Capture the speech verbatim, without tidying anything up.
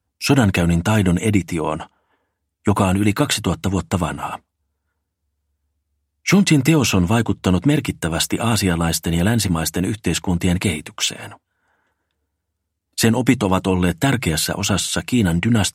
sodankäynnin taidon editioon, joka on yli kaksituhatta vuotta vanhaa. Xunzin teos on vaikuttanut merkittävästi aasialaisten ja länsimaisten yhteiskuntien kehitykseen. Sen opit ovat olleet tärkeässä osassa Kiinan dynastian